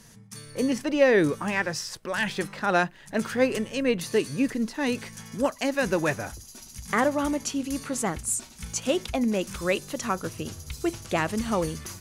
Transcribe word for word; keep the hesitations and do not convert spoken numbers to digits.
In this video, I add a splash of colour and create an image that you can take whatever the weather. Adorama T V presents Take and Make Great Photography with Gavin Hoey.